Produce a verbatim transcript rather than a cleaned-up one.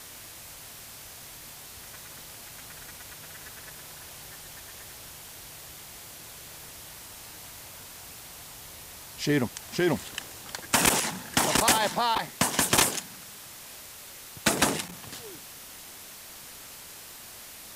Shoot him, shoot him. Up high, up high.